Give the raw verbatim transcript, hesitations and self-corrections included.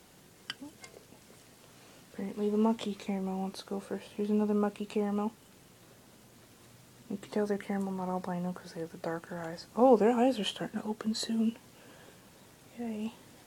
Apparently the Mucky Caramel wants to go first. Here's another Mucky Caramel. You can tell they're caramel, not albino, because they have the darker eyes. Oh, their eyes are starting to open soon. Yay.